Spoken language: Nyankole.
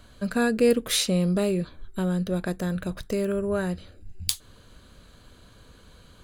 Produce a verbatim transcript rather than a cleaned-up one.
nkaaga erikushembayo abantu bakatandika kuteera orwari.